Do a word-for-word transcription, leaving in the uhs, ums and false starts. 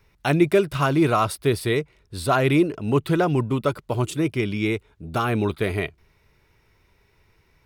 انیکل تھالی راستے سے، زائرین مُتھیلامُڈوو تک پہنچنے کے لیے دائیں مڑتے ہیں۔